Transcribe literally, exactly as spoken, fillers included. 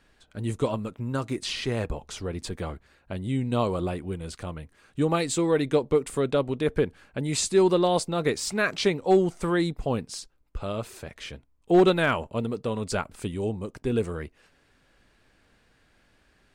and you've got a McNuggets share box ready to go, and you know a late winner's coming. Your mate's already got booked for a double dipping, and you steal the last nugget, snatching all three points. Perfection. Order now on the McDonald's app for your McDelivery.